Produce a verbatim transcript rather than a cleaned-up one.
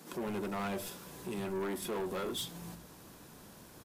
point of the knife and refill those.